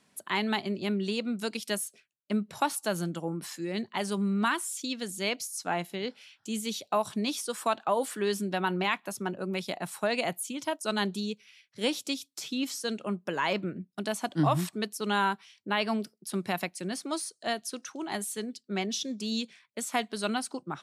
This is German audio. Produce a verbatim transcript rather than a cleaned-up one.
einmal in ihrem Leben wirklich das Imposter-Syndrom fühlen, also massive Selbstzweifel, die sich auch nicht sofort auflösen, wenn man merkt, dass man irgendwelche Erfolge erzielt hat, sondern die richtig tief sind und bleiben. Und das hat mhm. oft mit so einer Neigung zum Perfektionismus äh, zu tun. Also es sind Menschen, die es halt besonders gut machen.